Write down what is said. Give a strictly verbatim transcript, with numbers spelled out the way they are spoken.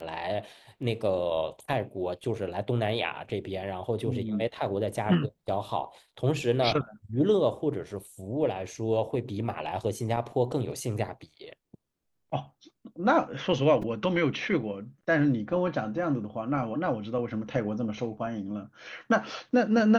来那个泰国，就是来东南亚这边，然后就是因为泰国的价格比较好，同时呢，娱乐或者是服务来说，会比马来和新加坡更有性价比。哦，那说实话我都没有去过，但是你跟我讲这样子的话，那我那我知道为什么泰国这么受欢迎了。那那那那